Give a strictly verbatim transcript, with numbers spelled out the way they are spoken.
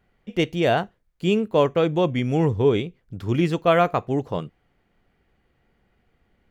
তেতিয়া কিং কৰ্তব্য বিমূঢ় হৈ ধূলি জোকাৰা কাপোৰখন